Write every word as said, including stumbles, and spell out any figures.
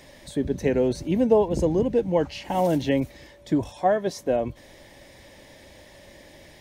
Sweet potatoes, even though it was a little bit more challenging to harvest them,